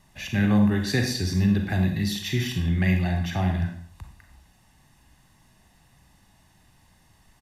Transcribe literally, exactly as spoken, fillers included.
should no longer exist as an independent institution in mainland China.